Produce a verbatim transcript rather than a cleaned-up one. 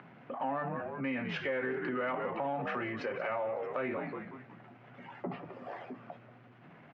The armed men scattered throughout the palm trees at Al-Fayoum.